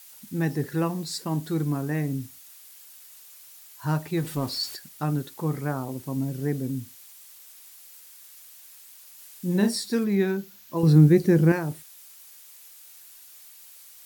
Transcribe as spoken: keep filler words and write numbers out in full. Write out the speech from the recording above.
met de glans van tourmalijn. Haak je vast aan het koraal van mijn ribben. Nestel je als een witte raaf